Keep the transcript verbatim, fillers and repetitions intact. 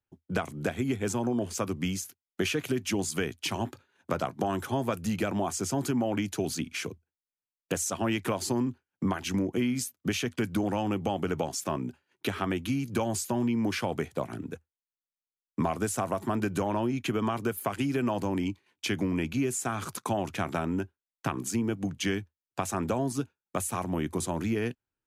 در دهه هزار و نهصد و بیست به شکل جزوه چاپ و در بانک‌ها و دیگر مؤسسات مالی توزیع شد. قصه های کلاسون مجموعه است به شکل دوران بابل باستان که همگی داستانی مشابه دارند. مرد ثروتمند دانایی که به مرد فقیر نادانی چگونگی سخت کار کردن، تنظیم بودجه، پسنداز و سرمایه گذاری